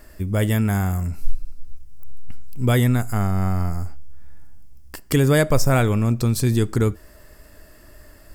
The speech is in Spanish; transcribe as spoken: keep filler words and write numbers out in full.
vayan a... Vayan a... a que les vaya a pasar algo, ¿no? Entonces yo creo